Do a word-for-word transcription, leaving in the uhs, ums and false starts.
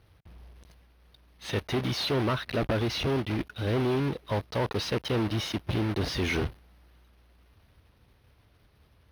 Cette édition marque l'apparition du reining en tant que septième discipline de ces Jeux.